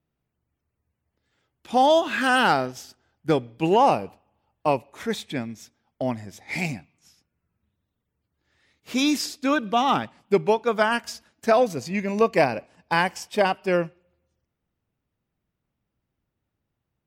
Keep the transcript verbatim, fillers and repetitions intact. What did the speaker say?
Paul has the blood of Christians on his hands. He stood by. The book of Acts tells us. You can look at it. Acts chapter